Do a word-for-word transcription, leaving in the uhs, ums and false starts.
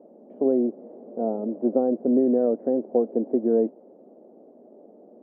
actually um, designed some new narrow transport configurations